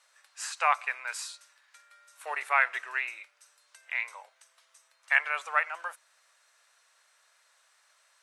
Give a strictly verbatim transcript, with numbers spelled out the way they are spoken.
stuck in this forty-five degree angle. And it has the right number of